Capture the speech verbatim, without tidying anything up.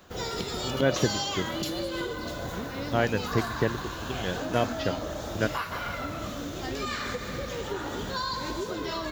Üniversite bitti. Aynen, teknikerlik okudum ya. Ne yapacağım? Falan.